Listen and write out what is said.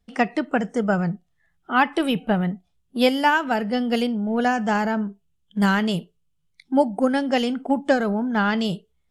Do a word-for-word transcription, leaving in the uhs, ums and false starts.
கட்டுப்படுத்துபவன், ஆட்டுவிப்பவன், எல்லா வர்க்கங்களின் மூலாதாரம் நானே, முக்குணங்களின் கூட்டுறவும் நானே,